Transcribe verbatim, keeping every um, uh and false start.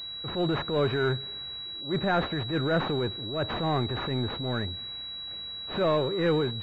Full disclosure, we pastors did wrestle with what song to sing this morning. So it was